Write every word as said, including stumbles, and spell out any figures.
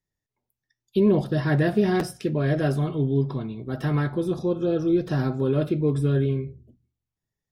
این نقطه هدفی هست که باید از آن عبور کنیم و تمرکز خود را روی تحولاتی بگذاریم